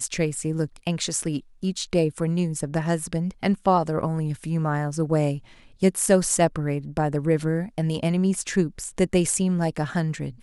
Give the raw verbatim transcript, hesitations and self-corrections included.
Tracy looked anxiously each day for news of the husband and father only a few miles away, yet so separated by the river and the enemy's troops that they seemed like a hundred.